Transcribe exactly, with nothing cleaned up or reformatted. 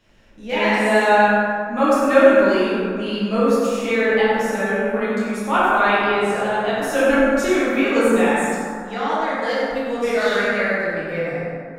Yes, uh, most notably, the most shared episode according to Spotify is uh, episode number two, Vila's Nest. Y'all are lit. We will start right there at the beginning.